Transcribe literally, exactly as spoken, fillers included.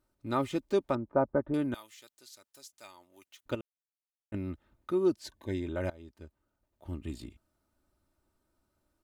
نوَ شیتھ تہٕ پنژاہ پیٹھٕ نوَ شیتھ تہٕ ستَس تام وُچھ کلایوَن کۭژ کٔیہِ لڑایہِ تہٕ خونریزی۔